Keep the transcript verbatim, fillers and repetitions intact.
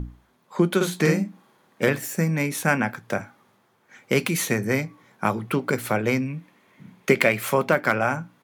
Ούτως δε έλθεν εις άνακτα, έκυσε δε αυτού κεφαλήν τε καηφώτα καλά